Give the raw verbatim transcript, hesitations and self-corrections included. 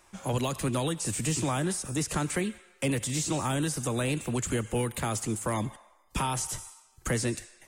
I would like to acknowledge the traditional owners of this country and the traditional owners of the land from which we are broadcasting from, past, present